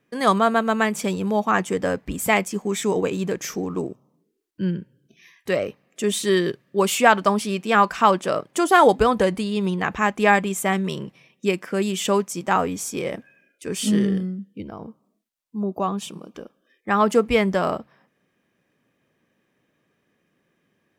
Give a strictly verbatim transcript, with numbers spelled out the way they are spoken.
真的有慢慢慢慢潜移默化觉得比赛几乎是我唯一的出路。嗯，对，就是我需要的东西一定要靠着，就算我不用得第一名，哪怕第二第三名也可以收集到一些就是、嗯、you know 目光什么的，然后就变得